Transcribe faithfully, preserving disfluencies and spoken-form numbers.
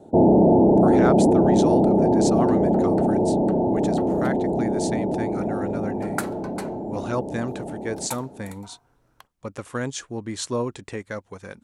Perhaps the result of the disarmament conference, which is practically the same thing under another name, will help them to forget some things, but the French will be slow to take up with it.